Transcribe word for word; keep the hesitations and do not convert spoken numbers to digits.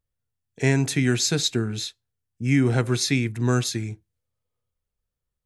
and to your sisters you have received mercy.